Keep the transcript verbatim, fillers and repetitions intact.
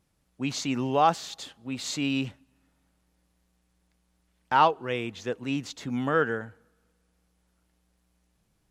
We see lust, we see outrage that leads to murder.